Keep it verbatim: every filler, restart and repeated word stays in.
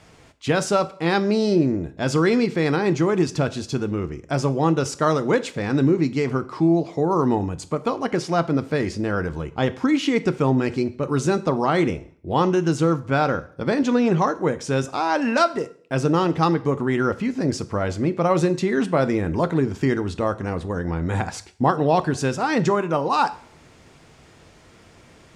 Jessup Amin. As a Raimi fan, I enjoyed his touches to the movie. As a Wanda Scarlet Witch fan, the movie gave her cool horror moments, but felt like a slap in the face narratively. I appreciate the filmmaking, but resent the writing. Wanda deserved better. Evangeline Hartwick says, I loved it. As a non-comic book reader, a few things surprised me, but I was in tears by the end. Luckily, the theater was dark and I was wearing my mask. Martin Walker says, I enjoyed it a lot.